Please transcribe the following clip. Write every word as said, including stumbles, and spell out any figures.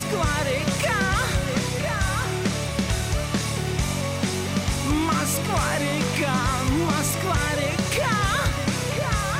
Москва-река, Москва-река, Москва-река.